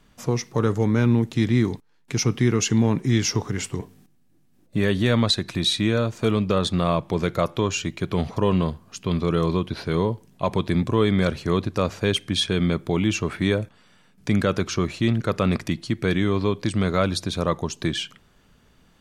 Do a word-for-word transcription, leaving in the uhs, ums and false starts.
πορευομένου Κυρίου και σωτήρος ημών Ιησού Χριστού. Η Αγία μας Εκκλησία, θέλοντας να αποδεκατώσει και τον χρόνο στον δωρεοδότη Θεό, από την πρώιμη αρχαιότητα θέσπισε με πολλή σοφία την κατεξοχήν κατανυκτική περίοδο της Μεγάλης Τεσσαρακοστής.